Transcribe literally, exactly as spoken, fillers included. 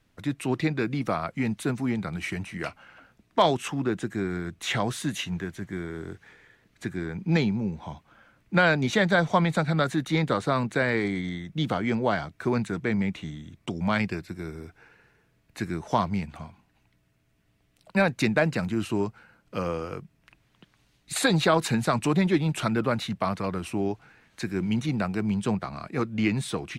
就昨天的立法院正副院长的选举啊，爆出的这个乔事情的这个这个内幕哈。那你现在在画面上看到是今天早上在立法院外啊，柯文哲被媒体堵麦的这个这个画面哈。那简单讲就是说，呃，盛嚣尘上，昨天就已经传得乱七八糟的说，这个民进党跟民众党啊要联手去